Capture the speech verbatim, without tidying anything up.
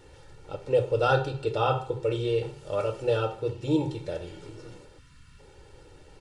अपने खुदा की किताब को पढ़िए और अपने आप को दीन की तालीम दीजिए।